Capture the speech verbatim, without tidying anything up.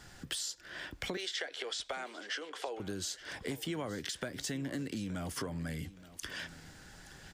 Please check your spam and junk folders if you are expecting an email from me.